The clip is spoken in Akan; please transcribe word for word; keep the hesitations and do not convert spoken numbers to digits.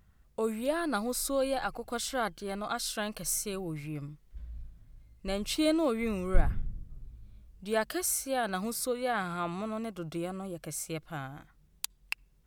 Owia na n'ahosuo yɛ akokɔsrade no ahyerɛn kɛse wɔ wiem. Nantwie no ɔrenwura. Dua kɛse a n'ahosuo yɛ ahahammono ne dodoe no yɛ kɛse paa.